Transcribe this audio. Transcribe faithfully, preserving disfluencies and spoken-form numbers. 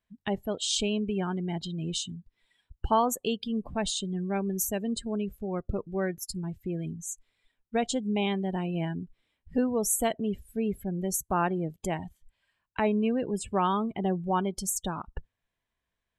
I felt shame beyond imagination. Paul's aching question in Romans seven twenty-four put words to my feelings. Wretched man that I am, who will set me free from this body of death? I knew it was wrong, and I wanted to stop.